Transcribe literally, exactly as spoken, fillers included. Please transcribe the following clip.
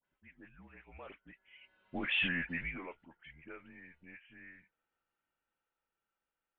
de lunes o martes, pues eh, debido a la proximidad de, de ese